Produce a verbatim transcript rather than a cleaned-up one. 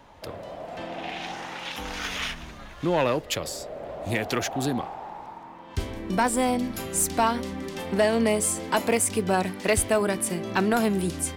No ale občas je trošku zima. Bazén, spa, wellness, apresky bar, restaurace a mnohem víc.